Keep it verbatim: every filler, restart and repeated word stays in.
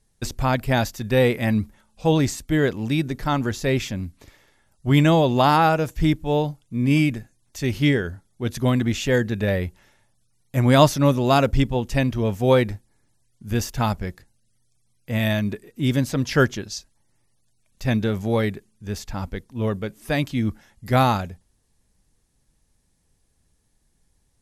this podcast today and Holy Spirit lead the conversation. We know a lot of people need to hear what's going to be shared today. And we also know that a lot of people tend to avoid this topic. And even some churches tend to avoid this topic, Lord. But thank you, God,